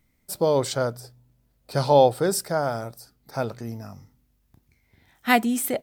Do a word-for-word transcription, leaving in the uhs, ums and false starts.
باشد که حافظ کرد تلقینم. حدیث